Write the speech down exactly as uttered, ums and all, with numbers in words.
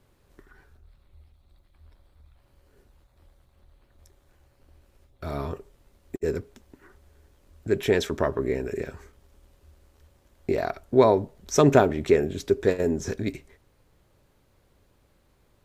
Uh, yeah, the the chance for propaganda. Yeah, yeah. Well, sometimes you can. It just depends.